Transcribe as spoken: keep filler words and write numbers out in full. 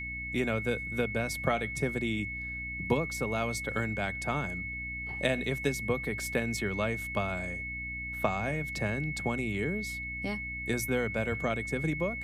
You know, the, the best productivity books allow us to earn back time. And if this book extends your life by five, ten, twenty years, yeah. is there a better productivity book?